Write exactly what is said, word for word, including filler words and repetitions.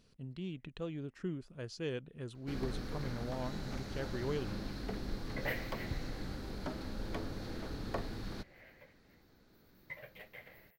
Indeed, to tell you the truth, I said, as we was coming along in the cabriolet.